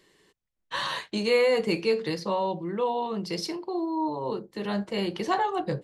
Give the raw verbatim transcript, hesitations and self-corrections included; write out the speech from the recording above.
이게 되게 그래서 물론 이제 친구들한테 이렇게 사랑을